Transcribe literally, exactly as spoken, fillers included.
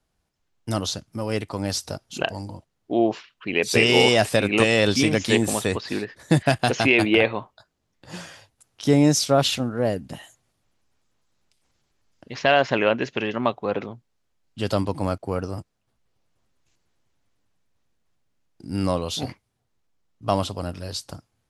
No lo sé, me voy a ir con esta, La, supongo. uf, y le pegó. Sí, Siglo acerté el siglo quince, ¿cómo es quince. posible? Es así de viejo. ¿Quién es Russian Red? Esa la salió antes, pero yo no me acuerdo. Yo tampoco me acuerdo. No lo sé. Uf, Vamos a ponerle esta.